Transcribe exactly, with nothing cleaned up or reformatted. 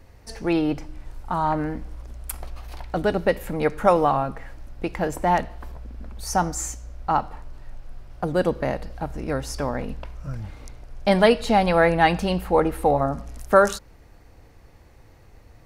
Just read um, a little bit from your prologue, because that sums up a little bit of the, your story. Right. In late January nineteen forty-four, first